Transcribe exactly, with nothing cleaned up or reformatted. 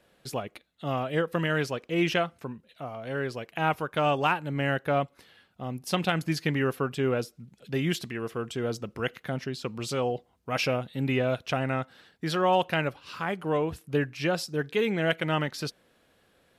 like uh, from areas like Asia, from uh, areas like Africa, Latin America. Um, sometimes these can be referred to as, they used to be referred to as the BRIC countries, so Brazil, Russia, India, China. These are all kind of high growth. They're just, they're getting their economic system